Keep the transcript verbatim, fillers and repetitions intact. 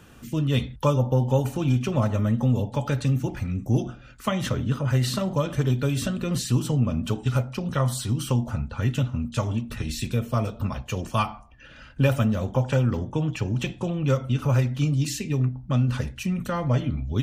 歡迎該國報告呼籲中華人民共和國嘅政府評估廢除以及係修改佢哋對新疆少數民族以及宗教少數群體進行就業歧視嘅法律同埋做法。呢一份由國際勞工組織公約以及係建議適用問題專家委員會